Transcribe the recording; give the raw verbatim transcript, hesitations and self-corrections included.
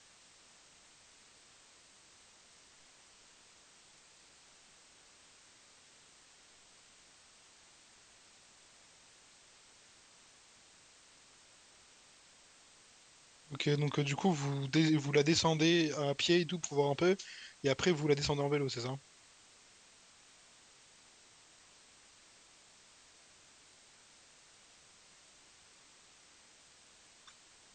Ok, donc euh, du coup, vous, dé- vous la descendez à pied et tout pour voir un peu, et après vous la descendez en vélo, c'est ça?